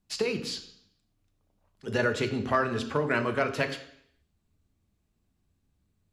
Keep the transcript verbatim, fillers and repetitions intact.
states that are taking part in this program. I got a text